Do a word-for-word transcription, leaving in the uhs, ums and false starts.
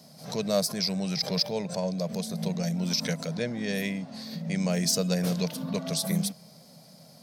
Kod nas nižu muzičku školu, pa onda posle toga i muzičke akademije i ima i sada i na doktorskim